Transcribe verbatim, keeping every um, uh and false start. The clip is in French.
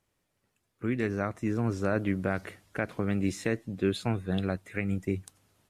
Rue des Artisans Zat du Bac, quatre-vingt-dix-sept, deux cent vingt La Trinité